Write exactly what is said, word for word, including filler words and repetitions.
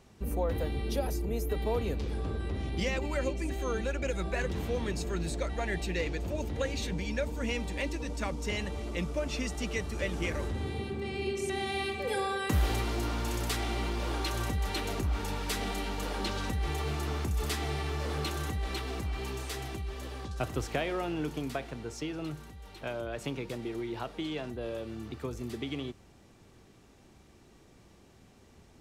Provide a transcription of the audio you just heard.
Fourth and just missed the podium. Yeah, we were hoping for a little bit of a better performance for the Scott runner today, but fourth place should be enough for him to enter the top ten and punch his ticket to El Hierro. After Skyrun, looking back at the season, uh, I think I can be really happy, and um, because in the beginning